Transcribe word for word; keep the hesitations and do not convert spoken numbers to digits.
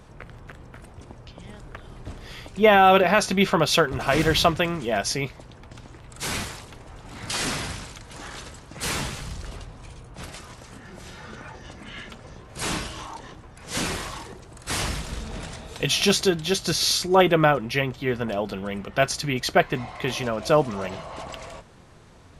Yeah, but it has to be from a certain height or something. Yeah, see? It's just a just a slight amount jankier than Elden Ring, but that's to be expected because, you know, it's Elden Ring.